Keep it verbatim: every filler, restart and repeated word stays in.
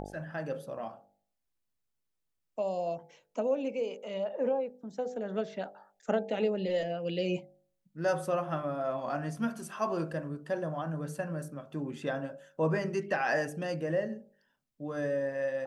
احسن حاجه بصراحه. اه، طب اقول لك ايه، آه، ايه رايك في مسلسل اشغال شقه؟ اتفرجت عليه ولا ولا ايه؟ لا بصراحه، ما- انا سمعت اصحابي كانوا بيتكلموا عنه، بس انا ما سمعتوش. يعني هو بين دي بتاع اسماء جلال و